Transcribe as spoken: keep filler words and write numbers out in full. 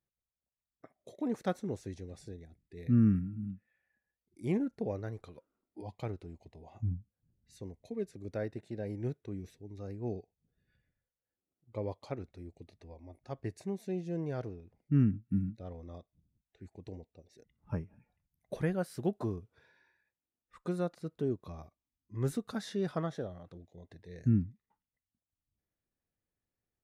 ここにふたつの水準がすでにあって、うん、犬とは何かが分かるということは、うん、その個別具体的な犬という存在をが分かるということとはまた別の水準にあるんだろうなということを思ったんですよ。はいはい、これがすごく複雑というか難しい話だなと僕思ってて、うん、